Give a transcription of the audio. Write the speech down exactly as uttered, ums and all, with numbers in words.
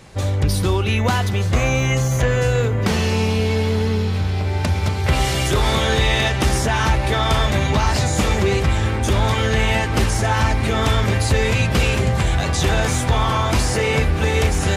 and slowly watch me disappear. Don't let the tide come and wash us away. Don't let the tide come and take me. I just want a safe place.